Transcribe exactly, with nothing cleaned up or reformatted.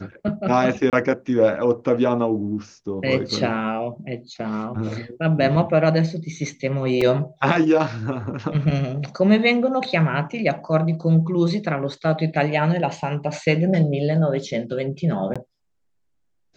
Dai, si era cattiva, è Ottaviano Augusto, E poi quello. ciao, e ciao. Vabbè, ma però adesso ti sistemo io. Aia! Mhm. Come vengono chiamati gli accordi conclusi tra lo Stato italiano e la Santa Sede nel millenovecentoventinove?